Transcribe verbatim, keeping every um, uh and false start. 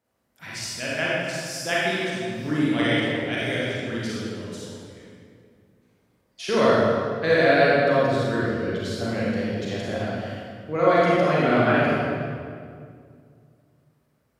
I, that, that, that game is really, like I told you, I think that just brings to the most of the game. Sure. I, I don't disagree with it, just I'm going to take the chance to have. What do I keep talking about, Mike?